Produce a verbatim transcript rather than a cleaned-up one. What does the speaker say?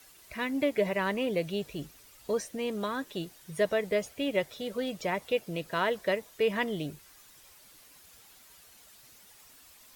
ठंड गहराने लगी थी, उसने माँ की जबरदस्ती रखी हुई जैकेट निकाल कर पहन ली।